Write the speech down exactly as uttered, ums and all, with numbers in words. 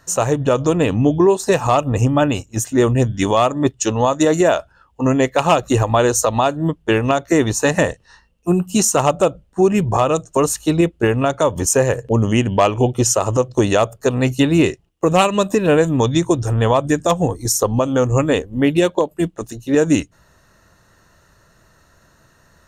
साहिबजादों ने मुगलों से हार नहीं मानी, इसलिए उन्हें दीवार में चुनवा दिया गया। उन्होंने कहा कि हमारे समाज में प्रेरणा के विषय हैं। उनकी शहादत पूरी भारतवर्ष के लिए प्रेरणा का विषय है। उन वीर बालकों की शहादत को याद करने के लिए प्रधानमंत्री नरेंद्र मोदी को धन्यवाद देता हूं। इस संबंध में उन्होंने मीडिया को अपनी प्रतिक्रिया दी।